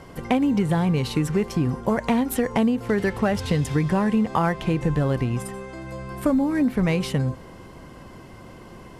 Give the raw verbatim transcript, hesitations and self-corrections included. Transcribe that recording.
any design issues with you or answer any further questions regarding our capabilities. For more information,